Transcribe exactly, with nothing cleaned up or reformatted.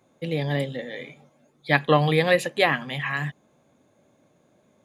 ไม่เลี้ยงอะไรเลย อยากลองเลี้ยงอะไรสักอย่างไหมคะ?